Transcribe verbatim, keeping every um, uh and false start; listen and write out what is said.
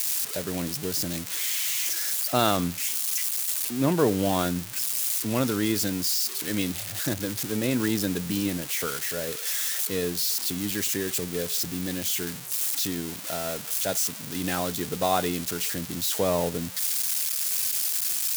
everyone who's listening. Um, number one, one of the reasons, I mean, the, the main reason to be in a church, right, is to use your spiritual gifts to be ministered to. Uh, that's the analogy of the body in First Corinthians twelve. And